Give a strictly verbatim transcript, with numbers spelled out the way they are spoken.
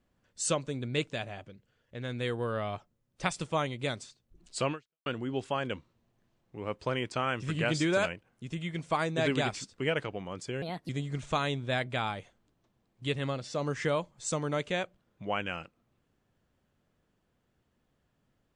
something to make that happen. And then they were uh, testifying against. Summer's coming. We will find him. We'll have plenty of time you for guests tonight. You think you can do that? Tonight. You think you can find that guest? We, we got a couple months here. Yeah. You think you can find that guy? Get him on a summer show, summer nightcap? Why not?